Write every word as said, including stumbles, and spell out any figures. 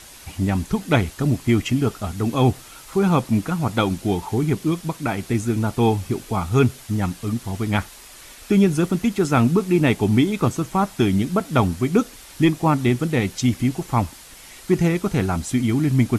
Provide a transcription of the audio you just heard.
nhằm thúc đẩy các mục tiêu chiến lược ở Đông Âu, phối hợp các hoạt động của khối hiệp ước Bắc Đại Tây Dương NATO hiệu quả hơn nhằm ứng phó với Nga. Tuy nhiên, giới phân tích cho rằng bước đi này của Mỹ còn xuất phát từ những bất đồng với Đức liên quan đến vấn đề chi phí quốc phòng. Vì thế có thể làm suy yếu liên minh quân